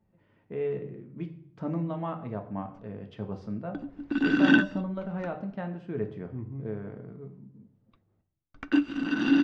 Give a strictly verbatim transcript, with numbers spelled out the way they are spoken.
Eee, bir tanımlama yapma, eee, çabasında. Esasen tanımları hayatın kendisi üretiyor. Hı hı. Eee